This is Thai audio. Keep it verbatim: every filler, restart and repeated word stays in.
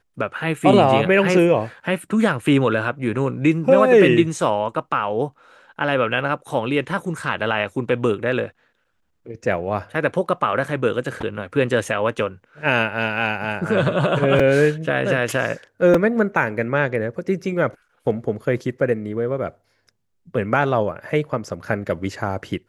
แบบให้ฟรีอ๋อเหรอไม่ต้อจริงๆให้งซื้อเหรอให้ทุกอย่างฟรีหมดเลยครับอยู่นู่นดินไม่เฮ้ยว่าจะเป็นดินสอกระเป๋าอะไรแบบนั้นนะครับของเรียนถ้าคุณขาดอะไรอะคุณไปเบิกได้เลยเออแจ๋วว่ะใช่แต่พวกกระเป๋าถ้าใครเบิกก็จะเขินหน่อยเพื่อนเจอแซวว่าจน อ่าอ่าอ่าอ่าอ่าเออ ใช่แต่ใช่ใช่เออแม่งมันต่างกันมากเลยนะเพราะจริงๆแบบผมผมเคยคิดประเด็นนี้ไว้ว่าแบบเหมือนบ้านเราอ่ะให้ความสำคัญกับวิชาผิด